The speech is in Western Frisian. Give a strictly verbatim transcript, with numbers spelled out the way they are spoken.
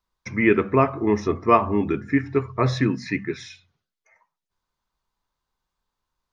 Inwenners bie de plak oan sa'n twa hûndert fyftich asylsikers.